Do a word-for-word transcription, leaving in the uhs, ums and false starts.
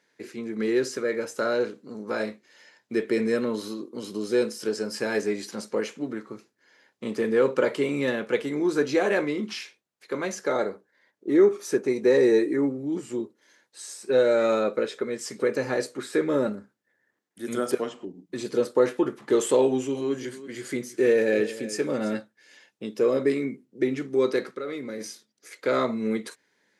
fim de mês você vai gastar, vai, dependendo uns, uns duzentos, trezentos reais aí de transporte público, entendeu? Para quem, é, para quem usa diariamente, fica mais caro. Eu, pra você ter ideia, eu uso uh, praticamente cinquenta reais por semana. De transporte então, público. De transporte público, porque eu só uso de, de, fim, de, é, de fim de semana, né? Então é bem, bem de boa até que para mim, mas fica muito